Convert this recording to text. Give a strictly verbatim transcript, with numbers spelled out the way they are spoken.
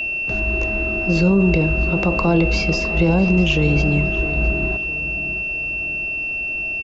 зомби апокалипсис в реальной жизни